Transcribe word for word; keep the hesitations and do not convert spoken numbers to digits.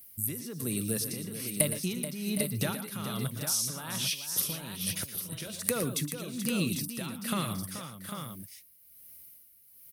Visibly listed at indeed.com slash plane. Just go to indeed dot com.